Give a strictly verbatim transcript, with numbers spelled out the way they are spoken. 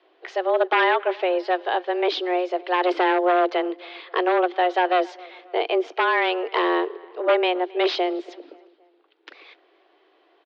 of all the biographies of, of the missionaries of Gladys Aylward and, and all of those others, the inspiring uh, women of missions.